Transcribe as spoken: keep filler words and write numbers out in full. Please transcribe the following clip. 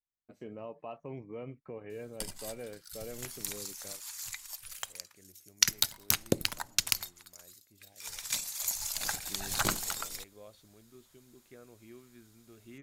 Afinal, passa uns anos correndo, a história, a história é muito boa do cara. É, aquele filme deixou ele famoso, mais do que já era. Eu também gosto muito dos filmes do Keanu Reeves, do